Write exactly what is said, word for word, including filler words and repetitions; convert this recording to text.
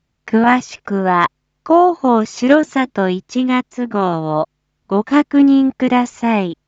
詳しくは広報しろさといちがつ号をご確認ください。